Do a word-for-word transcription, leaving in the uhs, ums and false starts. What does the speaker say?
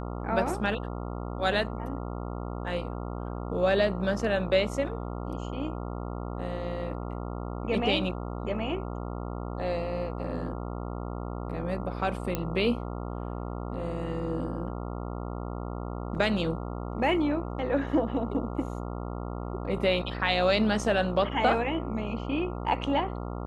اه. بسملة. ولد. بسملة. ايوه. ولد مثلا باسم. ماشي. آه... ايه جماد. تاني؟ جماد. آه... آه، جماد بحرف الب. آه... بانيو. بانيو، حلو. ايه تاني؟ حيوان مثلا بطة. حيوان، ماشي. أكلة.